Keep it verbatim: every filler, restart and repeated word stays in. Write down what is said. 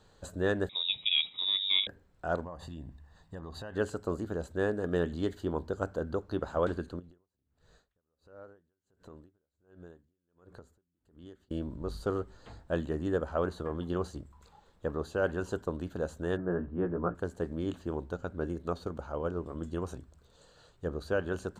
أسنان أربعة وعشرين. يبلغ سعر جلسة تنظيف الأسنان من الجيل في منطقة الدقي بحوالي ثلاثمائة جنيه. يبلغ سعر جلسة تنظيف الأسنان من الجيل لمركز طبي كبير في مصر الجديدة بحوالي سبعمائة جنيه مصري. يبلغ سعر جلسة تنظيف الأسنان من الجيل لمركز تجميل في منطقة مدينة نصر بحوالي أربعمائة جنيه مصري. يبلغ سعر جلسة